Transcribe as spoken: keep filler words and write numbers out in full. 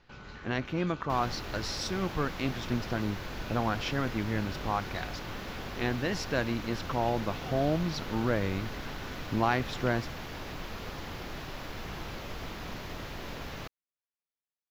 and I came across a super interesting study that I want to share with you here in this podcast. And this study is called the Holmes-Rahe Life Stress